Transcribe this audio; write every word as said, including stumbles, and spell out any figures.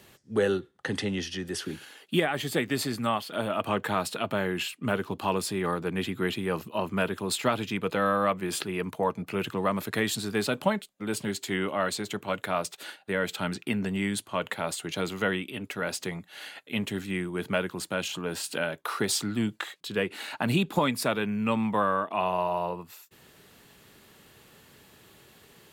will continue to do this week. Yeah, I should say this is not a, a podcast about medical policy or the nitty-gritty of, of medical strategy, but there are obviously important political ramifications of this. I'd point listeners to our sister podcast, the Irish Times In the News podcast, which has a very interesting interview with medical specialist uh, Chris Luke today. And he points at a number of